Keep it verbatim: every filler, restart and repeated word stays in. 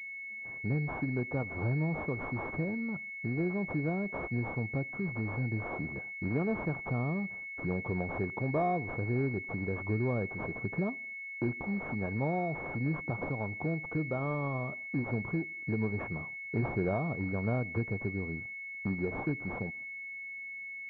Même s'ils me tapent vraiment sur le système, les anti-vax ne sont pas tous des imbéciles. Il y en a certains qui ont commencé le combat, vous savez, les petits villages gaulois et tous ces trucs-là, et qui finalement finissent par se rendre compte que ben ils ont pris le mauvais chemin. Et ceux-là, il y en a deux catégories. Il y a ceux qui sont